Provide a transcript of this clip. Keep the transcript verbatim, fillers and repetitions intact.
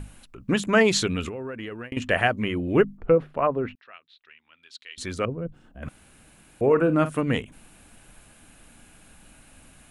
but Miss Mason has already arranged to have me whip her father's trout stream when this case is over, and order enough for me.